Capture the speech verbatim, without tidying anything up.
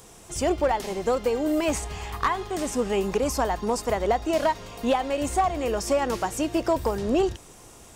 por alrededor de un mes antes de su reingreso a la atmósfera de la Tierra y amerizar en el Océano Pacífico con mil